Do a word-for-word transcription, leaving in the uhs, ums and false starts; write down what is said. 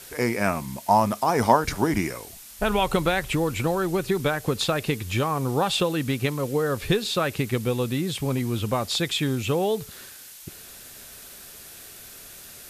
A M on iHeartRadio. And welcome back. George Noory with you, back with psychic John Russell. He became aware of his psychic abilities when he was about six years old.